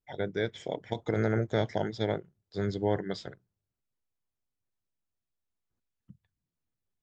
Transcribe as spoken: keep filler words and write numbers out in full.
الحاجات ديت، فبفكر إن أنا ممكن أطلع مثلا زنزبار مثلا.